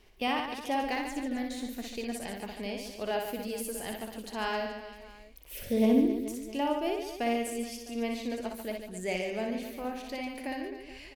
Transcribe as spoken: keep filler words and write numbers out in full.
Ja, ich glaube, ganz viele Menschen verstehen das einfach nicht oder für die ist es einfach total fremd, glaube ich, weil sich die Menschen das auch vielleicht selber nicht vorstellen können.